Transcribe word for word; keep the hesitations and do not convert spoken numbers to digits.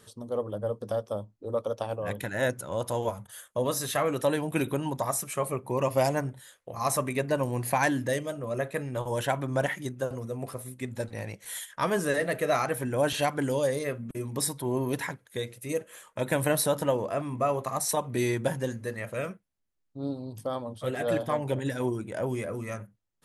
بس نجرب الاكلات بتاعتها، بيقولوا اكلاتها حلوه قوي. اكلات اه طبعا. هو بص، الشعب الايطالي ممكن يكون متعصب شويه في الكوره فعلا، وعصبي جدا ومنفعل دايما، ولكن هو شعب مرح جدا ودمه خفيف جدا يعني. عامل زينا كده، عارف اللي هو الشعب اللي هو ايه، بينبسط ويضحك كتير، ولكن في نفس الوقت لو قام بقى واتعصب بيبهدل الدنيا، فاهم. امم فاهمك، والاكل شكلها بتاعهم حلو. جميل قوي قوي قوي يعني.